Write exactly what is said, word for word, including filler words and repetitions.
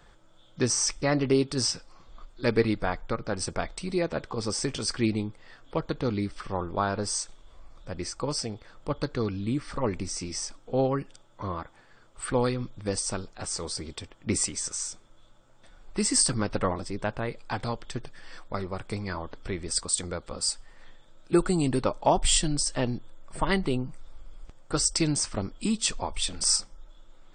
This candidate is Leberibacter, that is a bacteria that causes citrus greening, potato leaf roll virus that is causing potato leaf roll disease. All are phloem vessel associated diseases. This is the methodology that I adopted while working out previous question papers, looking into the options and finding questions from each options.